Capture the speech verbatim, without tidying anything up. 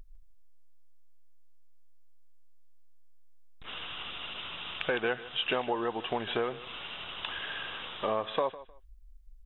Hey there, it's John Boy Rebel twenty-seven. Uh, saw